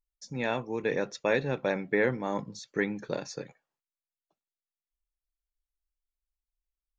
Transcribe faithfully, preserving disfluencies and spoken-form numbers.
Im nächsten Jahr wurde er Zweiter beim Bear Mountain Spring Classic.